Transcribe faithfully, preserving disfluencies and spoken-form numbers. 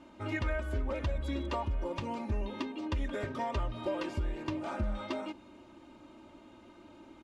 Give us when they think doctor don't know. If they call them poison.